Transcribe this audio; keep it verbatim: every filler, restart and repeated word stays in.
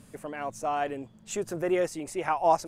from outside and shoot some videos so you can see how awesome